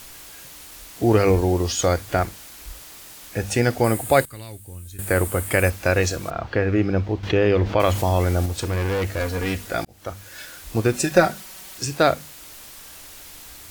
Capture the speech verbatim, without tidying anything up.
urheiluruudussa, että, että siinä kun on niin paikka laukoon, niin sitten ei rupea kädet tärisemään. Okei, se viimeinen putti ei ollut paras mahdollinen, mutta se meni reikään ja se riittää. Mutta, mutta että sitä, sitä